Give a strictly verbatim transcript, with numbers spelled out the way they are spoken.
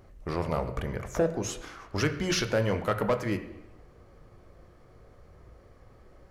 журнал, например, «Фокус», уже пишет о нем как об ответе.